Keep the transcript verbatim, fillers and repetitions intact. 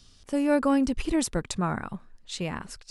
So you are going to Petersburg tomorrow? She asked.